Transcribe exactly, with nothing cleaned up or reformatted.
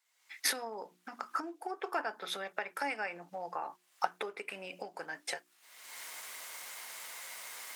そう、なんか観光とかだとそうやっぱり海外の方が圧倒的に多くなっちゃって